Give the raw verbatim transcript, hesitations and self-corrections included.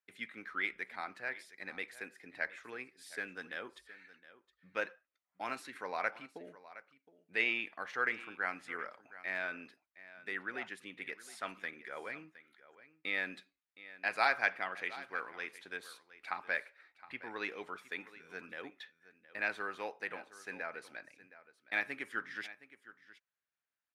if you can create the context and it makes sense contextually, send the note. But honestly, for a lot of people, they are starting from ground zero, and they really just need to get something going. And as I've had conversations where it relates to this topic, people really overthink the note, and as a result, they don't send out as many. And I think if you're just